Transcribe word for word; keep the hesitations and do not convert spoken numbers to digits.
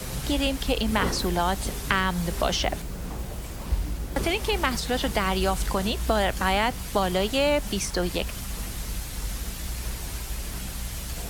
گیریم که این محصولات امن باشه. خاطر اینکه این محصولات رو دریافت کنید باید بالای بیست و یک